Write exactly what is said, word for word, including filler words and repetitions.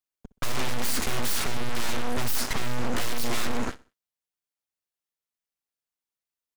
skills from my Western background.